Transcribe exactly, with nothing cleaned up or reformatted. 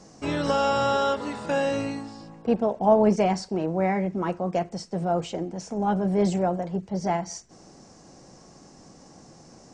Your lovely face. People always ask me, where did Michael get this devotion, this love of Israel that he possessed?